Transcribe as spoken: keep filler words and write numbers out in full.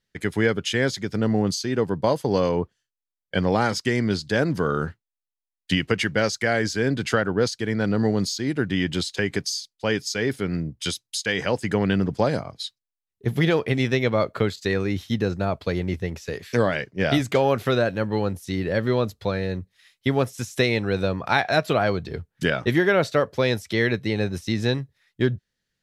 Like if we have a chance to get the number one seed over Buffalo and the last game is Denver, do you put your best guys in to try to risk getting that number one seed, or do you just take it, play it safe and just stay healthy going into the playoffs? If we know anything about Coach Staley, he does not play anything safe. Right. Yeah. He's going for that number one seed. Everyone's playing. He wants to stay in rhythm. I, that's what I would do. Yeah. If you're going to start playing scared at the end of the season, you're